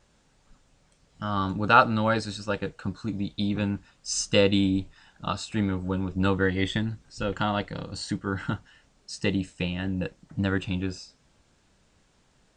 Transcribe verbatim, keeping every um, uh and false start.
Um, without noise, it's just like a completely even, steady uh, stream of wind with no variation. So kind of like a, a super steady fan that never changes.